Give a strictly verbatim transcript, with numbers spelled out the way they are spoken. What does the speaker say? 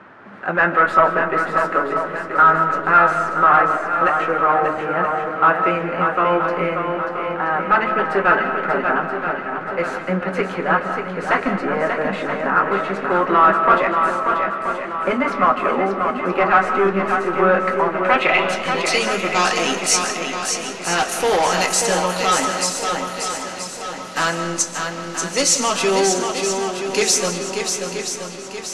a member of Salford Business School, and as my lecturer role here, I've been involved in uh, management development programme. It's in particular the second year version of that, which is called Live Projects. In this module, we get our students to work on a project in a team of about eight uh, for an external client. And, and this module gives them, gives them, gives them, gives them